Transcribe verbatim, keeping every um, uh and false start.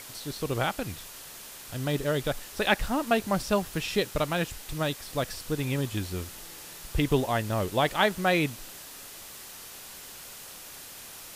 It's just sort of happened. I made Eric die. It's like, I can't make myself for shit, but I managed to make, like, splitting images of people I know. Like, I've made...